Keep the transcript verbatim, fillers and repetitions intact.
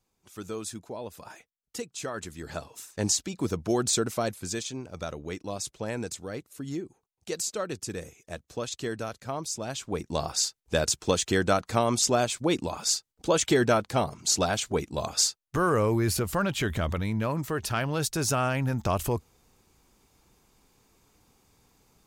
For those who qualify, take charge of your health and speak with a board-certified physician about a weight loss plan that's right for you. Get started today at plushcare.com slash weight loss. That's plushcare.com slash weight loss. plushcare.com slash weight loss. Burrow is a furniture company known for timeless design and thoughtful